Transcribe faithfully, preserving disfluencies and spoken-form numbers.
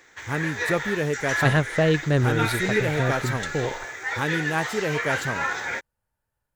हामी जपिरहेका छौं। I have vague memories of having heard them talk. हामी नाचिरहेका छौं।